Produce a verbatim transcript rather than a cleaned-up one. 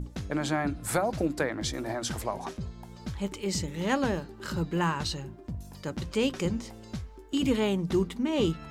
en er zijn vuilcontainers in de hens gevlogen. Het is rellen geblazen. Dat betekent, iedereen doet mee